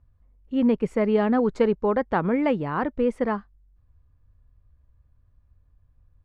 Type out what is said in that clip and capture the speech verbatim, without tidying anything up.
இன்னைக்கு சரியான உச்சரிப்போட தமிழ்ல யார் பேசுறா?